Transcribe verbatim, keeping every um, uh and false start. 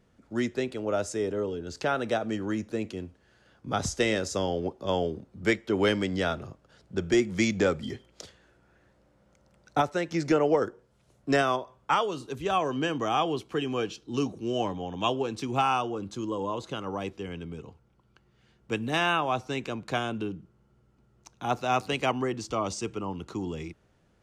rethinking what I said earlier. It's kind of got me rethinking my stance on on Victor Wembanyama, the big V W. I think he's going to work. Now, I was, if y'all remember, I was pretty much lukewarm on him. I wasn't too high, I wasn't too low. I was kind of right there in the middle. But now I think I'm kind of, I, th- I think I'm ready to start sipping on the Kool-Aid.